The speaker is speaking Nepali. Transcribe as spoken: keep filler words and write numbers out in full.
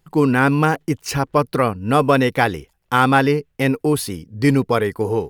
को नाममा इच्छापत्र नबनेकाले आमाले एनओसी दिनुपरेको हो।